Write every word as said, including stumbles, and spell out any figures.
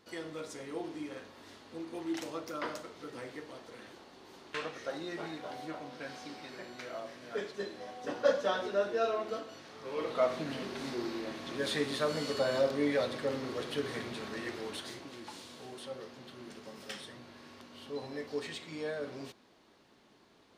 के अंदर सहयोग दिया है, उनको भी बहुत ज़्यादा बधाई के पात्र हैं। थोड़ा बताइए भी वीडियो कॉन्फ्रेंसिंग के जरिए आपने और काफ़ी मजबूती हुई है, जैसे जी साहब ने बताया भी आजकल वर्चुअल हेयरिंग चल रही है कोर्स की, और सब थ्रू वीडियो कॉन्फ्रेंसिंग। सो हमने कोशिश की है रूम